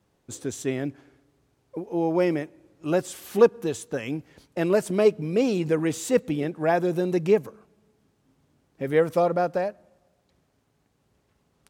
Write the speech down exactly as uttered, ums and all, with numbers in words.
to sin. Well, wait a minute. Let's flip this thing and let's make me the recipient rather than the giver. Have you ever thought about that?